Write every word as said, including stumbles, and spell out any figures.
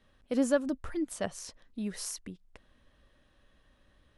It is of the princess you speak."